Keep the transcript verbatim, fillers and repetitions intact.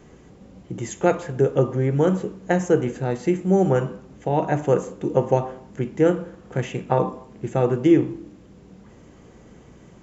he described the agreement as a decisive moment for efforts to avoid Britain crashing out without a deal